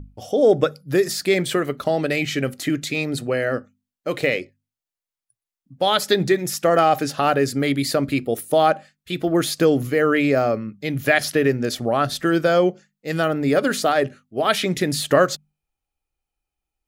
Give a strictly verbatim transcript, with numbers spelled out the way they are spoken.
a whole, but this game's sort of a culmination of two teams where, okay, Boston didn't start off as hot as maybe some people thought. People were still very um, invested in this roster, though. And then on the other side, Washington starts